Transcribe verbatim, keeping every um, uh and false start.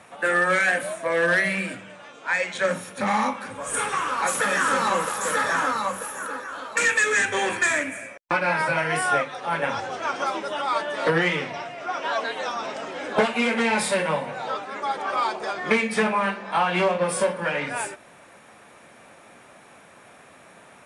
The referee. I just talk. Stop! Stop! Stop! Baby, we movements. Honor and respect. Honor. Real. But hear me, I say now. Benjamin, all you have a surprise.